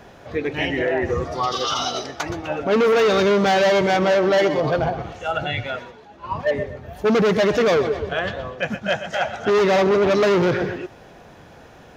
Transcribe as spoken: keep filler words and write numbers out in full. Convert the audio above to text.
ਮੈਨੂੰ ਬੜਾ ਜਾਂਦਾ ਕਿ ਮੈਂ ਲੈ ਕੇ ਮੈਂ ਮੈਂ ਲੈ ਕੇ ਪਹੁੰਚਣਾ ਚੱਲ ਹੈ ਕਰ ਉਹ ਮੈਂ ਦੇਖਾ ਕਿੱਥੇ ਗਾਓ ਹੈ ਇਹ ਗੱਲ ਬੋਲ ਕਰ ਲਾਂਗੇ ਫਿਰ